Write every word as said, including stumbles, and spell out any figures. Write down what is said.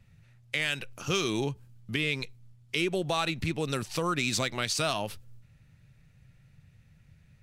and who, being able-bodied people in their thirties like myself,